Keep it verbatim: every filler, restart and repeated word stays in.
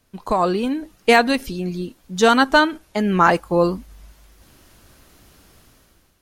Colin e ha due figli, Jonathan e Michael.